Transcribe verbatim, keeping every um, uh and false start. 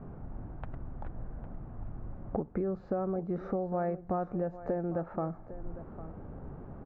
купил самый дешевый айпад для стендоффа